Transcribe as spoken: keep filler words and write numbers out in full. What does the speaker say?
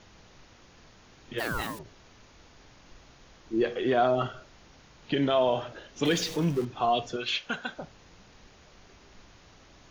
Ja. Ja, ja, genau. So richtig unsympathisch.